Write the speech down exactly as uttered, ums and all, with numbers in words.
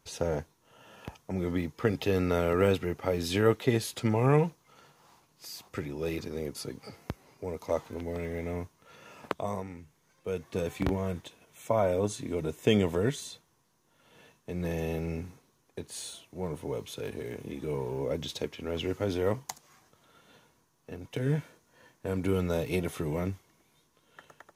So I'm going to be printing a Raspberry Pi Zero case tomorrow. It's pretty late. I think it's like one o'clock in the morning right now. Um, but uh, if you want files, you go to Thingiverse, and then it's a wonderful website here. You go, I just typed in Raspberry Pi Zero, enter, and I'm doing the Adafruit one.